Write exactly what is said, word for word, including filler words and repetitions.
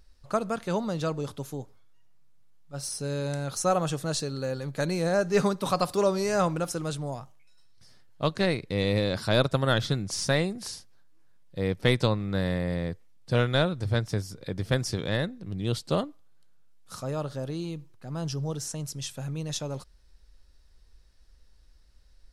فكرت بركي هم يجربوا يخطفوه بس خسارة ما شفناش الإمكانية هذه وانتوا خطفتوا لهم إياهم بنفس المجموعة. أوكي خيار ثمانية وعشرين ساينز بيتون تيرنر ديفنسيف اند من يوستون. خيار غريب كمان، جمهور الساينز مش فاهمين ايش هذا الخ...